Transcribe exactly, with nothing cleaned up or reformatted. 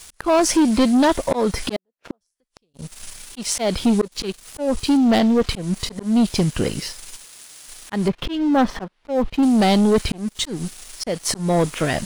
Because he did not altogether trust the king, he said he would take fourteen men with him to the meeting place. And the king must have fourteen men with him too, said Sir Modred.